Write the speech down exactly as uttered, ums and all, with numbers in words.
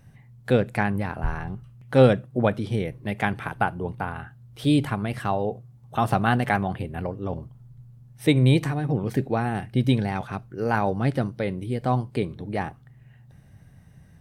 เกิดการหย่าร้างเกิดอุบัติเหตุในการผ่าตัดดวงตาที่ทำให้เขาความสามารถในการมองเห็นลดลงสิ่งนี้ทำให้ผมรู้สึกว่าจริงๆแล้วครับเราไม่จำเป็นที่จะต้องเก่งทุกอย่าง